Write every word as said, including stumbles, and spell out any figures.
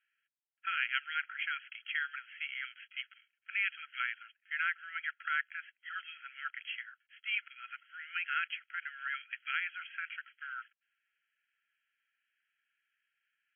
Hi, I'm Ron Kraszewski, Chairman and C E O of Stifel. Financial advisors, if you're not growing your practice, you're losing market share. Stifel is a growing entrepreneurial, advisor-centric firm.